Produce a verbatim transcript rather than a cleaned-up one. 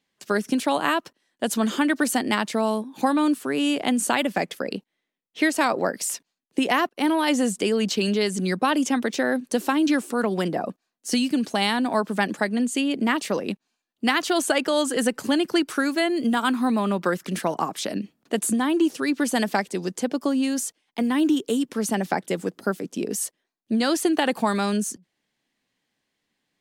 birth control app that's one hundred percent natural, hormone-free, and side effect-free. Here's how it works. The app analyzes daily changes in your body temperature to find your fertile window, so you can plan or prevent pregnancy naturally. Natural Cycles is a clinically proven, non-hormonal birth control option that's ninety-three percent effective with typical use and ninety-eight percent effective with perfect use. No synthetic hormones,